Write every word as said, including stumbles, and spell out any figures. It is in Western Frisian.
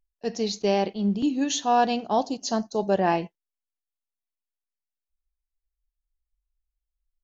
It is dêr yn dy húshâlding altyd sa'n tobberij.